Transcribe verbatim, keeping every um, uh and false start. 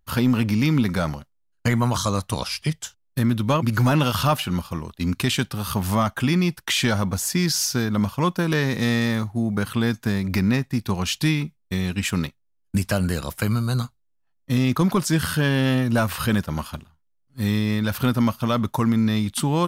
חיים רגילים לגמרי. האם המחלה תורשתית? מדובר בגוון רחב של מחלות, עם קשת רחבה קלינית, כשהבסיס למחלות האלה הוא בהחלט גנטי, תורשתי, ראשוני. ניתן להירפא ממנה? קודם כל צריך להבחן את המחלה. להבחן את המחלה בכל מיני צורות,